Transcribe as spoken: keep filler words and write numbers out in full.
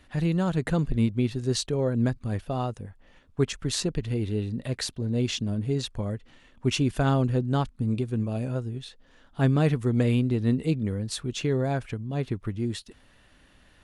Had he not accompanied me to this door and met my father, which precipitated an explanation on his part, which he found had not been given by others, I might have remained in an ignorance which hereafter might have produced